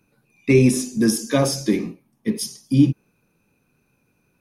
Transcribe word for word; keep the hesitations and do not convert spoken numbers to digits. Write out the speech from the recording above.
Tastes disgusting. It's eaten.